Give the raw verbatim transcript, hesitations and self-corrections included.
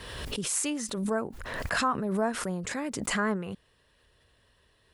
He seized a rope, caught me roughly, and tried to tie me.